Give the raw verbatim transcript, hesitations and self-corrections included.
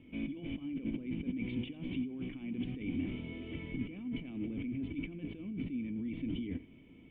you'll find a place that makes just your kind of statement. Downtown living has become its own scene in recent years.